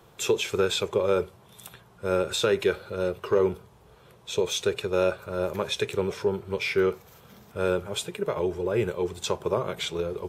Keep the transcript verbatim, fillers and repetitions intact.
touch for this. I've got a, a Sega uh, chrome sort of sticker there. Uh, I might stick it on the front, I'm not sure. Um, I was thinking about overlaying it over the top of that actually. I